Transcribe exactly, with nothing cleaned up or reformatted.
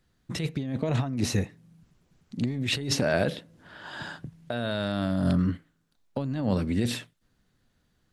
Tek bir yemek var, hangisi? Gibi bir şeyse eğer, eee, o ne olabilir?